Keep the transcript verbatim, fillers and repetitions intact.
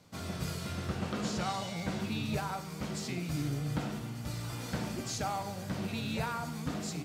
It's only up to you. It's only up to you.